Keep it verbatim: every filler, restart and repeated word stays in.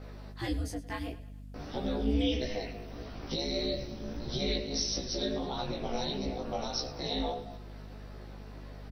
हल हो सकता है। हमें उम्मीद है कि ये इस सिलसिले में हम आगे बढ़ाएंगे और बढ़ा सकते हैं और